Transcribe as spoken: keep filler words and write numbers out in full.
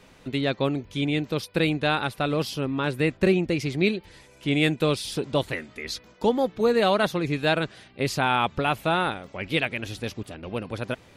plantilla con quinientos treinta hasta los más de treinta y seis mil quinientos docentes. ¿Cómo puede ahora solicitar esa plaza cualquiera que nos esté escuchando? Bueno, pues a través